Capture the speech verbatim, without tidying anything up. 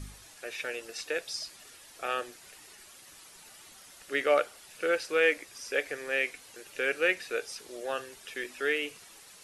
as shown in the steps. Um, we got first leg, second leg, and third leg, so that's one, two, three,